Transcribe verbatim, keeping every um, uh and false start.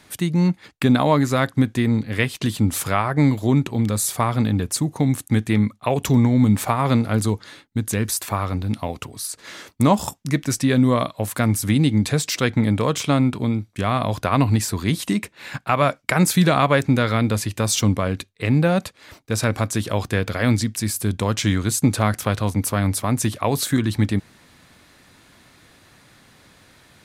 beschäftigen. Genauer gesagt mit den rechtlichen Fragen rund um das Fahren in der Zukunft, mit dem autonomen Fahren, also mit selbstfahrenden Autos. Noch gibt es die ja nur auf ganz wenigen Teststrecken in Deutschland und ja, auch da noch nicht so richtig. Aber ganz viele arbeiten daran, dass sich das schon bald ändert. Deshalb hat sich auch der dreiundsiebzigste Deutsche Juristentag zweitausendzweiundzwanzig ausführlich mit dem